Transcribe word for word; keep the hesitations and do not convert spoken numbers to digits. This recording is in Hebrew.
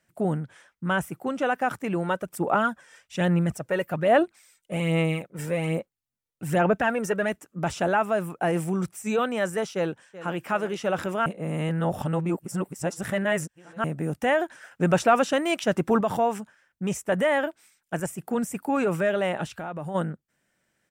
סיכון, מה הסיכון שלקחתי לעומת התשואה שאני מצפה לקבל, ו... והרבה פעמים זה באמת בשלב האבולוציוני הזה של הריקאברי של החברה, נוח, נוביוק, זנוק, זה חייז ביותר, ובשלב השני, כשהטיפול בחוב מסתדר, אז הסיכון סיכוי עובר להשקעה בהון.